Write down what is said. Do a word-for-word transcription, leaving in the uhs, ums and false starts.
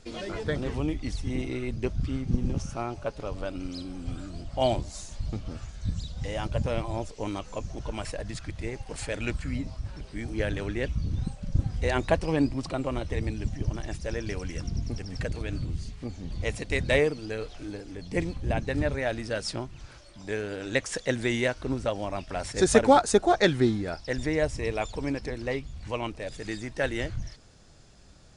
On est venu ici depuis mille neuf cent quatre-vingt-onze. Et en quatre-vingt-onze, on a commencé à discuter pour faire le puits, le puits où il y a l'éolienne. Et en quatre-vingt-douze, quand on a terminé le puits, on a installé l'éolienne depuis quatre-vingt-douze. Et c'était d'ailleurs le, le, le dernier, la dernière réalisation de l'ex-L V I A que nous avons remplacé. C'est quoi, c'est quoi L V I A? L V I A, c'est la communauté laïque volontaire. C'est des Italiens